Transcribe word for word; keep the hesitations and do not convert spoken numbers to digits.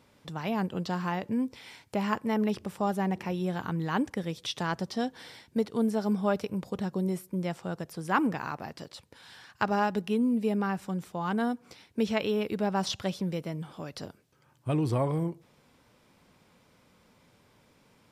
Weyand unterhalten. Der hat nämlich, bevor seine Karriere am Landgericht startete, mit unserem heutigen Protagonisten der Folge zusammengearbeitet. Aber beginnen wir mal von vorne. Michael, über was sprechen wir denn heute? Hallo Sarah.